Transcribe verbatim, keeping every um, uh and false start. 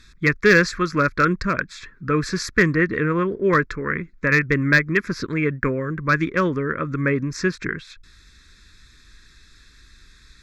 Yet this was left untouched, though suspended in a little oratory that had been magnificently adorned by the elder of the maiden sisters.